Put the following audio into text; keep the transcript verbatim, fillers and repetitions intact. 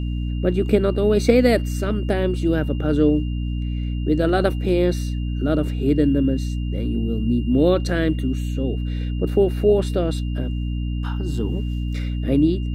But you cannot always say that. Sometimes you have a puzzle with a lot of pairs, a lot of hidden numbers, then you will need more time to solve. But for four stars a puzzle, I need